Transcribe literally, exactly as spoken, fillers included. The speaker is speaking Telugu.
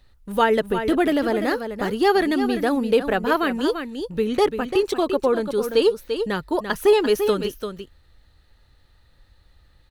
వాళ్ళ పెట్టుబడుల వలన పర్యావరణం మీద ఉండే ప్రభావాన్ని బిల్డర్ పట్టించుకోకపోవడం చూస్తే నాకు అసహ్యం వేస్తోంది.